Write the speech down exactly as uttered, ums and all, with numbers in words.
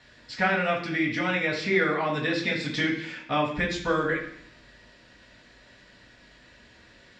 It's kind enough to be joining us here on the Disc Institute of Pittsburgh.